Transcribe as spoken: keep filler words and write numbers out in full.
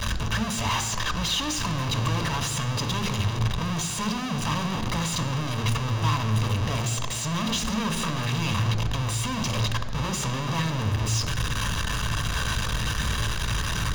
Princess was just going to break off some to give him, when a sudden violent gust of wind from the bottom of the abyss snatched the wolf from her hand and sent it whistling downwards.